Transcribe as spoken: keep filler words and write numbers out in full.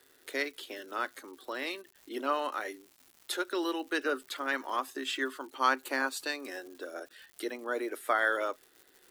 Okay, cannot complain. You know, I took a little bit of time off this year from podcasting and uh, getting ready to fire up